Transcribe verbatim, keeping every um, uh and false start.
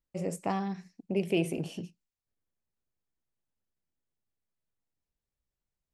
Eso está difícil.